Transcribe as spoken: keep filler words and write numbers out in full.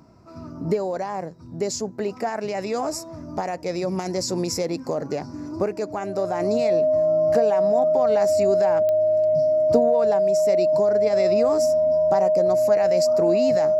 de orar, de suplicarle a Dios para que Dios mande su misericordia. Porque cuando Daniel clamó por la ciudad, tuvo la misericordia de Dios para que no fuera destruida